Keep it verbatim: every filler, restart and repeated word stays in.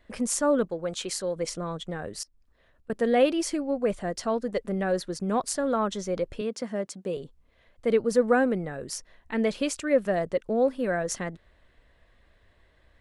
inconsolable when she saw this large nose. But the ladies who were with her told her that the nose was not so large as it appeared to her to be, that it was a Roman nose, and that history averred that all heroes had